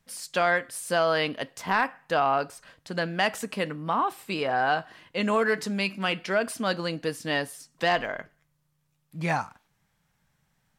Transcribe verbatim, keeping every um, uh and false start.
start selling attack dogs to the Mexican mafia in order to make my drug smuggling business better. Yeah.